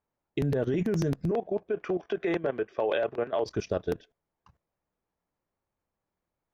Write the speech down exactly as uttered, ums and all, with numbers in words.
In der Regel sind nur gut betuchte Gamer mit V R-Brillen ausgestattet.